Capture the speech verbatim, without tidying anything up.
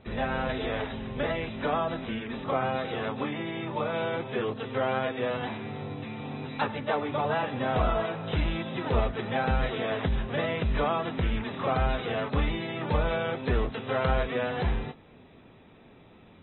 Yeah, yeah, make all the T Vs quiet, yeah, we were built to thrive, yeah. I think that we've all had enough. What keeps you up at night, yeah, make all the T Vs quiet, yeah, we were built to thrive, yeah.